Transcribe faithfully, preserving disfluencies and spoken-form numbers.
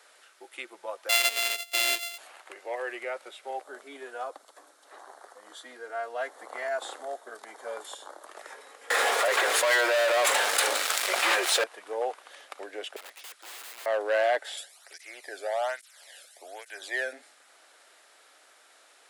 we'll keep about that. We've already got the smoker heated up. And you see that I like the gas smoker because I can fire that up and get it set to go. We're just going to keep our racks. The heat is on, the wood is in.